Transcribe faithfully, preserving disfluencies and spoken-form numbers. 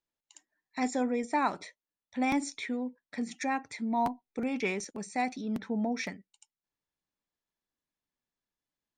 As a result, plans to construct more bridges were set into motion.